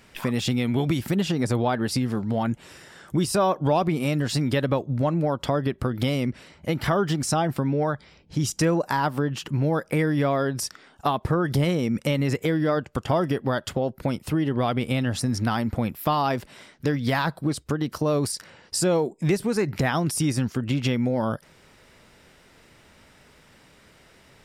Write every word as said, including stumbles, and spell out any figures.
finishing and will be finishing as a wide receiver one. We saw Robbie Anderson get about one more target per game. Encouraging sign for Moore. He still averaged more air yards uh, per game, and his air yards per target were at twelve point three to Robbie Anderson's nine point five. Their yak was pretty close. So this was a down season for D J Moore.